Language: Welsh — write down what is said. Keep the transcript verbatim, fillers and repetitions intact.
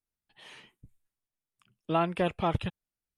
Lan ger parc